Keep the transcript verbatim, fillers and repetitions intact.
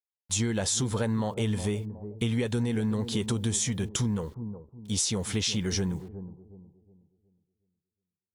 Dieu l'a souverainement élevé et lui a donné le nom qui est au-dessus de tout nom. Ici on fléchit le genou.